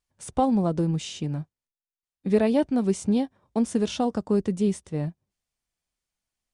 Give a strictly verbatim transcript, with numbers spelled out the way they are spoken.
Спал молодой мужчина. Вероятно, во сне он совершал какое-то действие.